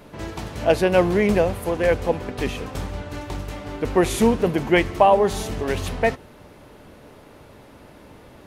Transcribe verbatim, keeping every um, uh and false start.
as an arena for their competition. The pursuit of the great powers for respect